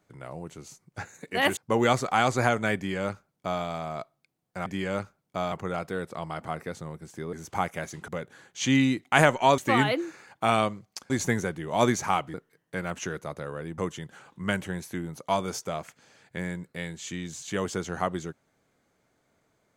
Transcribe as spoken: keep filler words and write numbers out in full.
know, which is interesting. But we also, I also have an idea, uh, an idea. Uh, put it out there. It's on my podcast. So no one can steal it. It's podcasting. But she, I have all these, um, these things I do, all these hobbies, and I'm sure it's out there already. Coaching, mentoring students, all this stuff, and and she's she always says her hobbies are